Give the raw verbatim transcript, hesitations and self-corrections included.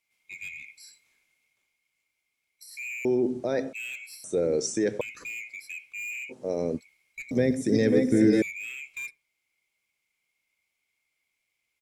So I, the C F O, uh, banks enable to